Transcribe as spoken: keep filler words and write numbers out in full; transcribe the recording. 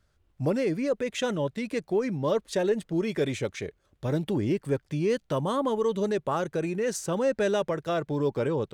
મને એવી અપેક્ષા નહોતી કે કોઈ મર્ફ ચેલેન્જ પૂરી કરી શકશે, પરંતુ એક વ્યક્તિએ તમામ અવરોધોને પાર કરીને સમય પહેલાં પડકાર પૂરો કર્યો હતો.